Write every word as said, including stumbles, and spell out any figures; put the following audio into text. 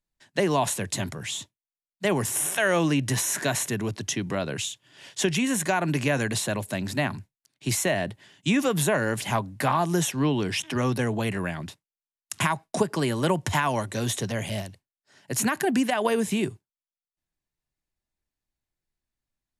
They lost their tempers. They were thoroughly disgusted with the two brothers. So Jesus got them together to settle things down. He said, "You've observed how godless rulers throw their weight around, how quickly a little power goes to their head. It's not going to be that way with you.